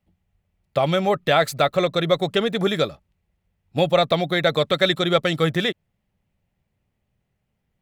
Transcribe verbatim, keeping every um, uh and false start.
ତମେ ମୋ' ଟ୍ୟାକ୍ସ ଦାଖଲ କରିବାକୁ କେମିତି ଭୁଲିଗଲ? ମୁଁ ପରା ତମକୁ ଏଇଟା ଗତକାଲି କରିବା ପାଇଁ କହିଥିଲି!